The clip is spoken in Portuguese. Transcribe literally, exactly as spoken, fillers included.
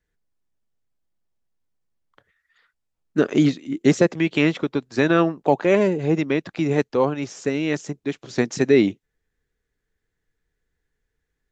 Não, e- e esse sete mil e quinhentos que eu estou dizendo é um, qualquer rendimento que retorne cem a cento e dois por cento de C D I.